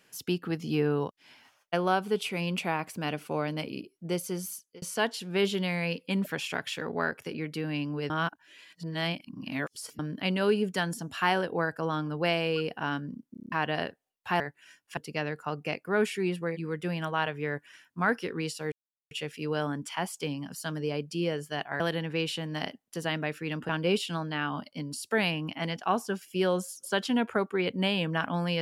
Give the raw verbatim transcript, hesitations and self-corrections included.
speak with you. I love the train tracks metaphor, and that you, this is such visionary infrastructure work that you're doing with uh, um, I know you've done some pilot work along the way, um, had a pilot together called Get Groceries, where you were doing a lot of your market research, if you will, and testing of some of the ideas that are pilot innovation that Designed by Freedom foundational now in spring. And it also feels such an appropriate name, not only